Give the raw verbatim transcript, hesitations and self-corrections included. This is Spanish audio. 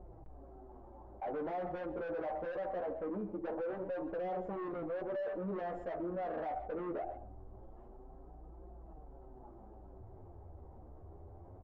Además, dentro de la flora característica puede encontrarse el enebro y la sabina rastrera.